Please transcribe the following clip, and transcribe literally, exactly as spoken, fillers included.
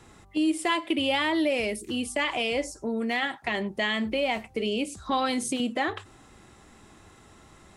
Isa Criales. Isa es una cantante, actriz jovencita.